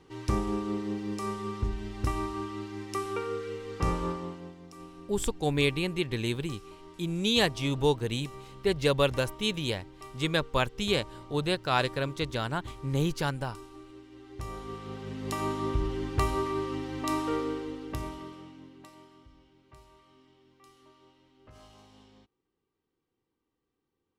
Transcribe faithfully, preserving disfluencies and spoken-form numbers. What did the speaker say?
उस कामेडियन दी डलीवरी इन्नी अजीबो-गरीब ते जबरदस्ती दी ऐ जे में परतियै ओह्दे कार्यक्रम च जाना नेईं चांह्‌दा।